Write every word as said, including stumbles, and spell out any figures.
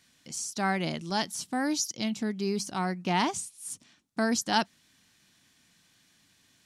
started. Let's first introduce our guests. First up,